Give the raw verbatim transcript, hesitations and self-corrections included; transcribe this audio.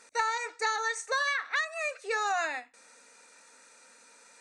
five dollar slot onion cure!